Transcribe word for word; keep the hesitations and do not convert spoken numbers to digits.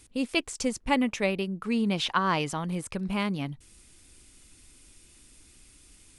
He fixed his penetrating greenish eyes on his companion.